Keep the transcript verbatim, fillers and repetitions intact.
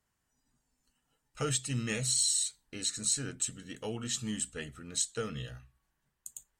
Postimees is considered to be the oldest newspaper in Estonia.